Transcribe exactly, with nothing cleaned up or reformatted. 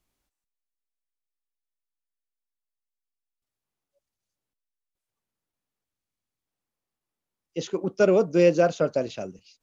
यसको उत्तर हो दुई हजार सडचालीस सालदेखि।